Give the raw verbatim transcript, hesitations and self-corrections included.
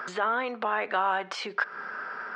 designed by God to